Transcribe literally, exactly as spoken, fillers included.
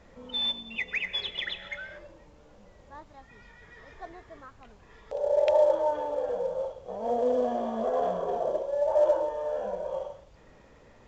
Was, Raffi? Jetzt kommt das Machen.